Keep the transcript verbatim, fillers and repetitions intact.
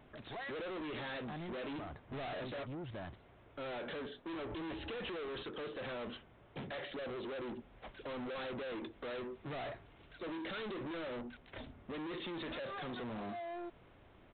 whatever we had ready. Right, so, use that. Because, uh, you know, in the schedule, we're supposed to have X levels ready on Y date, right? Right. So we kind of know when this user test comes along,